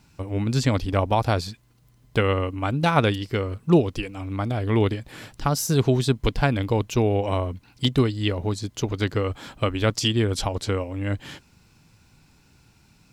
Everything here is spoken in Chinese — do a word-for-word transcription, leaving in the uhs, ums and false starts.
呃、我们之前有提到 Bottas 的蛮大的一个弱点啊，蛮大的一个弱点，他似乎是不太能够做呃一对一哦，或是做这个呃比较激烈的超车哦，因为